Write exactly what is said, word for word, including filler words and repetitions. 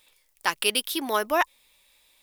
তাকে দেখি মই বৰ